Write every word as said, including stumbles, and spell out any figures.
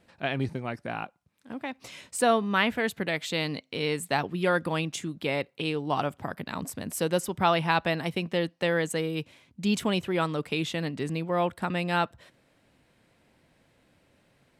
uh, anything like that. Okay. So my first prediction is that we are going to get a lot of park announcements. So this will probably happen. I think that there is a D twenty-three on location in Disney World coming up.